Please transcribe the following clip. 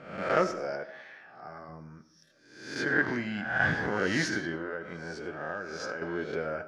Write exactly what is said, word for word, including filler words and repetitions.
does that. Um, typically, what I used to do, I mean, as an artist, I would uh,